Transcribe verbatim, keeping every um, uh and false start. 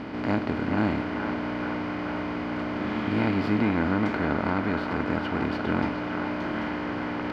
active at night. Yeah, he's eating a hermit crab. Obviously, that's what he's doing.